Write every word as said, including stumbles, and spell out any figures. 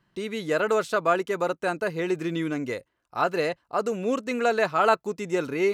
TV ಎರಡ್ ವರ್ಷ ಬಾಳಿಕೆ ಬರತ್ತೆ ಅಂತ ಹೇಳಿದ್ರಿ ನೀವ್ ನಂಗೆ, ಆದ್ರೆ ಅದು ಮೂರ್ ತಿಂಗ್ಳಲ್ಲೇ ಹಾಳಾಗ್ ಕೂತಿದ್ಯಲ್ರೀ!